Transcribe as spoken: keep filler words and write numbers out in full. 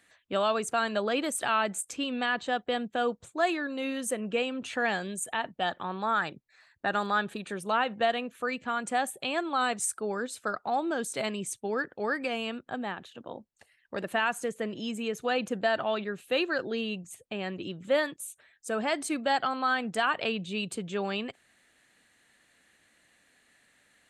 You'll always find the latest odds, team matchup info, player news, and game trends at BetOnline. BetOnline features live betting, free contests, and live scores for almost any sport or game imaginable. We're the fastest and easiest way to bet all your favorite leagues and events. So head to bet online dot a g to join.